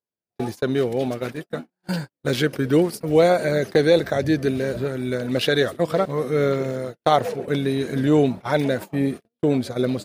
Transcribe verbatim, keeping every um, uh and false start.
اللي يسميه هما غاديكا لا جي بي دو، وكذلك عديد المشاريع الأخرى. تعرفوا اللي اليوم عندنا في تونس على مستوى